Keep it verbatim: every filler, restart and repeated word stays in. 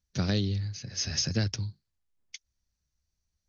Pareil, ça, ça, ça date, hein.